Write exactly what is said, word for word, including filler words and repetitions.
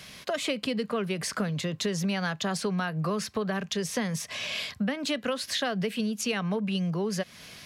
To się kiedykolwiek skończy. Czy zmiana czasu ma gospodarczy sens? Będzie prostsza definicja mobbingu.